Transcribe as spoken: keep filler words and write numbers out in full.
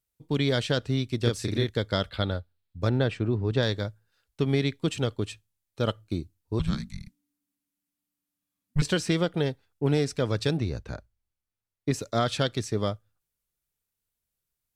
पूरी आशा थी कि जब सिगरेट का कारखाना बनना शुरू हो जाएगा तो मेरी कुछ न कुछ तरक्की हो जाएगी। मिस्टर सेवक ने उन्हें इसका वचन दिया था। इस आशा के सिवा